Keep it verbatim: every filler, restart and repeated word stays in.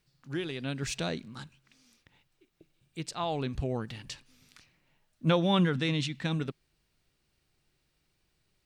really an understatement. It's all important. No wonder then as you come to the